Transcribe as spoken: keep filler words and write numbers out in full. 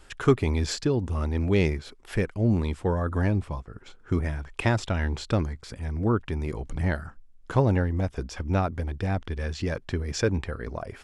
Cooking is still done in ways fit only for our grandfathers, who had cast-iron stomachs and worked in the open air. Culinary methods have not been adapted as yet to a sedentary life.